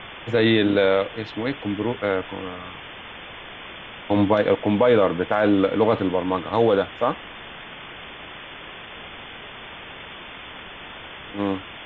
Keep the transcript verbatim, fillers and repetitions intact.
زي ال- اسمه ايه الكمبرو آه، كومباي- الكومبايلر بتاع ال- لغه البرمجه، هو ده صح؟ مم.